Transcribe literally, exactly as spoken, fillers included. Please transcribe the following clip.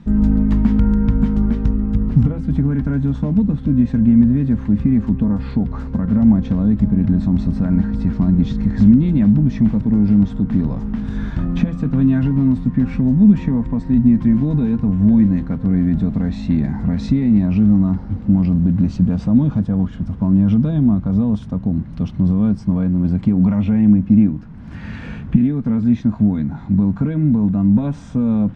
Здравствуйте, говорит Радио Свобода, в студии Сергей Медведев, в эфире «Футурошок», программа о человеке перед лицом социальных и технологических изменений, о будущем, которое уже наступило. Часть этого неожиданно наступившего будущего в последние три года – это войны, которые ведет Россия. Россия неожиданно, может быть, для себя самой, хотя, в общем-то, вполне ожидаемо, оказалась в таком, то, что называется на военном языке, угрожаемый период. Период различных войн. Был Крым, был Донбасс,